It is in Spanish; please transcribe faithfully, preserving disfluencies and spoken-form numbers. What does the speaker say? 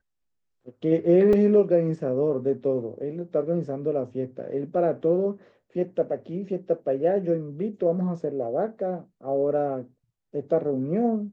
Que él es el organizador de todo, él está organizando la fiesta, él para todo, fiesta para aquí, fiesta para allá, yo invito, vamos a hacer la vaca, ahora esta reunión,